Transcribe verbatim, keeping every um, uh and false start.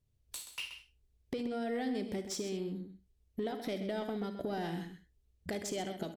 Pingo rangi pa ceng lokke doko makwar ka cito ka